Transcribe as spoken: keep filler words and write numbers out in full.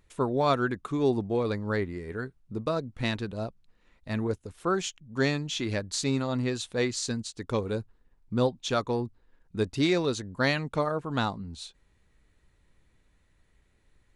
for water to cool the boiling radiator, the bug panted up, and with the first grin she had seen on his face since Dakota, Milt chuckled, "The Teal is a grand car for mountains."